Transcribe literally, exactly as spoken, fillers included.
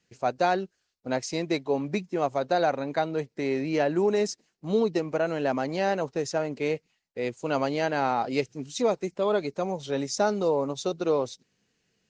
fatal, un accidente con víctima fatal arrancando este día lunes, muy temprano en la mañana. Ustedes saben que eh, fue una mañana, y inclusive hasta esta hora que estamos realizando nosotros